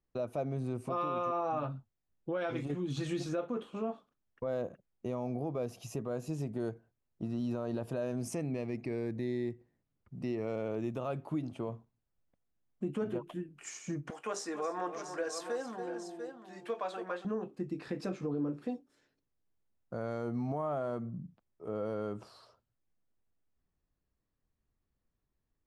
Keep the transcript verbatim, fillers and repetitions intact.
La fameuse photo où tu- Ah, ouais, avec tout Jésus et ses apôtres, genre. Ouais, et en gros, bah, ce qui s'est passé, c'est que il, il a, il a fait la même scène, mais avec euh, des, des, euh, des drag queens, tu vois. Et toi, tu- tu- tu- pour toi, c'est vraiment du blasphème ou... Et toi, par exemple, imaginons que tu étais chrétien, tu l'aurais mal pris. Euh, moi, euh, euh, pff,